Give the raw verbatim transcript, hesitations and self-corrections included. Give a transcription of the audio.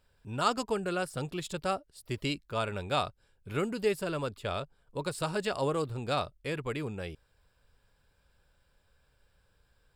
నాగకొండల సంక్లిష్టత, స్థితి కారణంగా రెండు దేశాల మధ్య ఒక సహజ అవరోధంగా ఏర్పడి ఉన్నాయి.